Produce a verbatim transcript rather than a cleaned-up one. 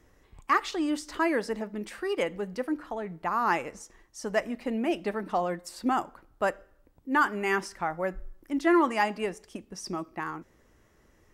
Actually use tires that have been treated with different colored dyes so that you can make different colored smoke, but not in NASCAR, where in general the idea is to keep the smoke down.